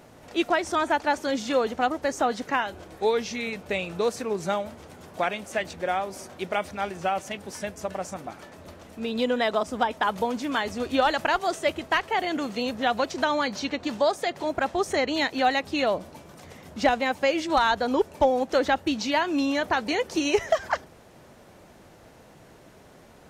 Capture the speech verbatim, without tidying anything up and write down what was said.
E quais são as atrações de hoje? Fala para o pessoal de casa. Hoje tem Doce Ilusão, quarenta e sete graus e para finalizar cem por cento só para sambar. Menino, o negócio vai estar tá bom demais, viu? E olha, para você que tá querendo vir, já vou te dar uma dica que você compra a pulseirinha e olha aqui, ó. Já vem a feijoada no ponto, eu já pedi a minha, tá bem aqui.